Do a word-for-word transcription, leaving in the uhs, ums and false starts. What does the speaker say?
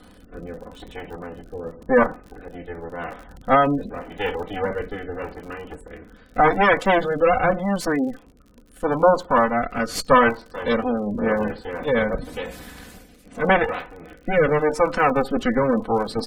and you obviously changed your major chord. Yeah. How do you deal with that? Um, like you did, or do you ever do the relative major thing? Uh, yeah, occasionally, but I, I usually, for the most part, I, I start so at home. Yeah, yeah. yeah. I mean, it, yeah, I mean, sometimes that's what you're going for, so